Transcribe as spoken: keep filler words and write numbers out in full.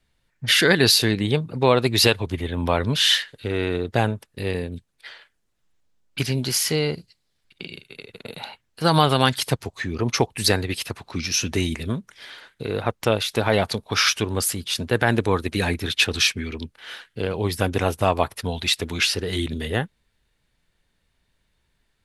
Şöyle söyleyeyim. Bu arada güzel hobilerim varmış. Ee, ben e, birincisi e, zaman zaman kitap okuyorum. Çok düzenli bir kitap okuyucusu değilim. E, hatta işte hayatın koşuşturması içinde. Ben de bu arada bir aydır çalışmıyorum. E, o yüzden biraz daha vaktim oldu işte bu işlere eğilmeye.